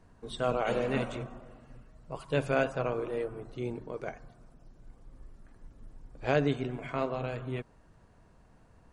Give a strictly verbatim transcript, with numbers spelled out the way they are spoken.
سار على نهجه واقتفى أثره إلى يوم الدين، وبعد. هذه المحاضرة هي